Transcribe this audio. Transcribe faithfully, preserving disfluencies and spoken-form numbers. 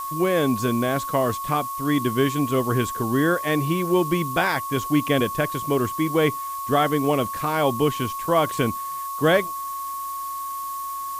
wins in NASCAR's top three divisions over his career, and he will be back this weekend at Texas Motor Speedway driving one of Kyle Busch's trucks. And Greg,